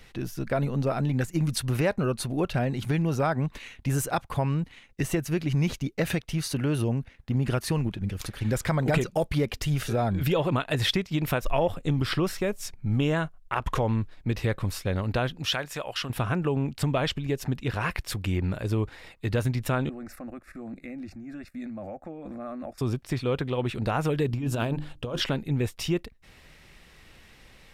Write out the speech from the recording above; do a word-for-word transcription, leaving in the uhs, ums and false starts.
Das ist gar nicht unser Anliegen, das irgendwie zu bewerten oder zu beurteilen. Ich will nur sagen, dieses Abkommen ist jetzt wirklich nicht die effektivste Lösung, die Migration gut in den Griff zu kriegen. Das kann man okay. ganz objektiv sagen. Wie auch immer. Also es steht jedenfalls auch im Beschluss jetzt mehr Abkommen mit Herkunftsländern. Und da scheint es ja auch schon Verhandlungen zum Beispiel jetzt mit Irak zu geben. Also da sind die Zahlen übrigens von Rückführungen ähnlich niedrig wie in Marokko. Da waren auch so siebzig Leute, glaube ich. Und da soll der Deal sein, Deutschland investiert